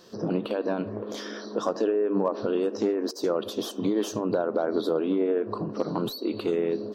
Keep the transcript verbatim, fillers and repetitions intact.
دانی کردن به خاطر موفقیت بسیار چشمگیرشون در برگزاری کنفرانسی که